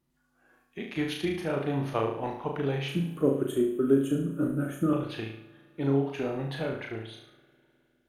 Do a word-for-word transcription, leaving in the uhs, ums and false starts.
It gives detailed info on population, property, religion and nationality in all German territories.